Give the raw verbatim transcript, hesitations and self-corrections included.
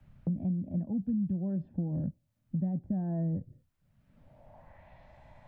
and, and, and open doors for that. Uh,